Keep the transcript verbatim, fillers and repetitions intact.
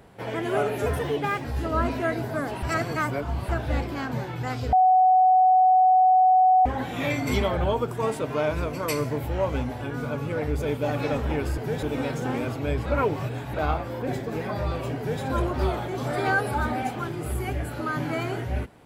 And the Rhythm Chicks will be back July thirty-first at, at Subback Cameron, back in You know, in all the close-up I have her performing, and I'm hearing her say back it up here, sitting next to me. That's amazing. But oh, about Fishtails, you haven't mentioned Fishtails. Oh, we'll be at Fishtails on the twenty-sixth, Monday.